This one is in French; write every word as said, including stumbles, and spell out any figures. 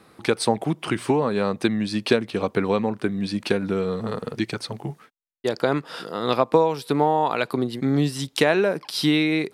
quatre cents coups de Truffaut, il y a un thème musical qui rappelle vraiment le thème musical de, des quatre cents coups. Il y a quand même un rapport justement à la comédie musicale qui est